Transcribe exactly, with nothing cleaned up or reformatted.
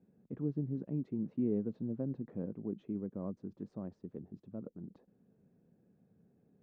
It was in his eighteenth year that an event occurred which he regards as decisive in his development.